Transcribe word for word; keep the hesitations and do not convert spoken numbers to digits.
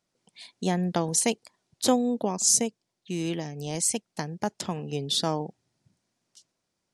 印度式、中國式與良野式等不同元素